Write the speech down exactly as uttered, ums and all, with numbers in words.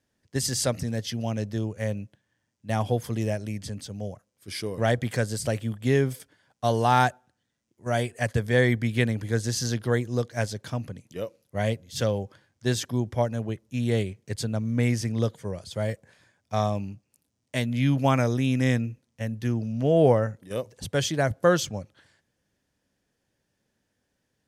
this is something that you want to do, and now hopefully that leads into more. For sure. Right? Because it's like you give a lot, right, at the very beginning, because this is a great look as a company. Yep. Right? So this group partnered with E A. It's an amazing look for us, right? Um, and you want to lean in and do more, yep. especially that first one.